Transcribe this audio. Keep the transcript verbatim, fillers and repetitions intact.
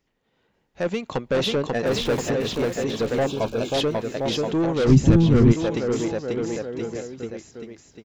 Having compassion and strength in the form of action is two very separate things.